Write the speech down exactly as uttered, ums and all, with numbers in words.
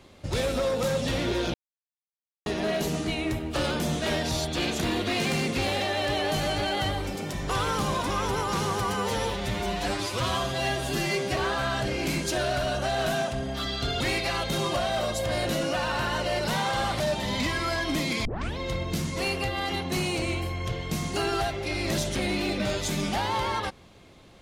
We're nowhere near. We're near the best to begin. Oh, as long as we got each other, we got the world spinning right in our head. You and me. We gotta be the luckiest dreamers who know.